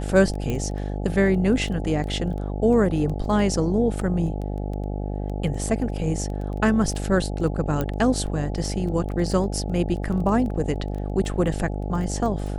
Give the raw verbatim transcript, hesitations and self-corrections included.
the first case, the very notion of the action already implies a law for me. In the second case, I must first look about elsewhere to see what results may be combined with it which would affect myself.